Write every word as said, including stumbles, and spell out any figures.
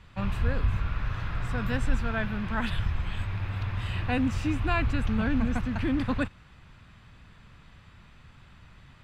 own truth. So this is what I've been brought up with. And she's not just learned this through Kundalini.